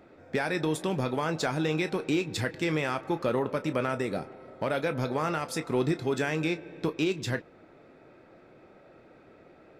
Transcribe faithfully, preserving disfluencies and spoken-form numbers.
प्यारे दोस्तों, भगवान चाह लेंगे तो एक झटके में आपको करोड़पति बना देगा, और अगर भगवान आपसे क्रोधित हो जाएंगे तो एक झट